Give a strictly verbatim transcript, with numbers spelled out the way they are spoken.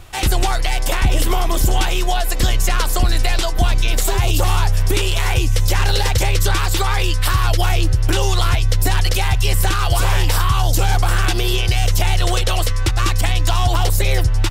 And work that cage. His mama swore he was a good child. Soon as that little boy get fade. B A, Cadillac can't drive straight. Highway, blue light, time the guy get sideways. Turn behind me in that caddy with those. I can't go. Whole city